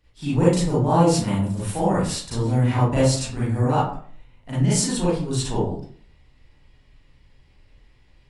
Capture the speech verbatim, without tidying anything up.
He went to the wise man of the forest to learn how best to bring her up, and this is what he was told.